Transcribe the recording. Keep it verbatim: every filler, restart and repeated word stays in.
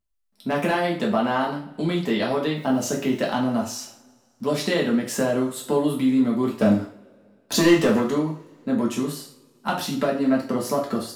Nakrájejte banán, umyjte jahody a nasekejte ananas. Vložte je do mixéru spolu s bílým jogurtem. Přidejte vodu nebo džus a případně med pro sladkost.